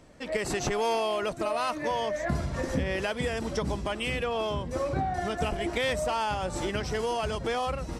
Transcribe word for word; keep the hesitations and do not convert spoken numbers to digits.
Que se llevó los trabajos, eh, la vida de muchos compañeros, nuestras riquezas y nos llevó a lo peor.